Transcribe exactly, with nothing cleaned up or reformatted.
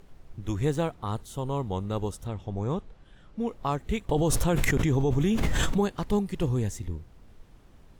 দুহেজাৰ আঠ চনৰ মন্দাৱস্থাৰ সময়ত মোৰ আৰ্থিক অৱস্থাৰ ক্ষতি হ'ব বুলি মই আতংকিত হৈ আছিলোঁ।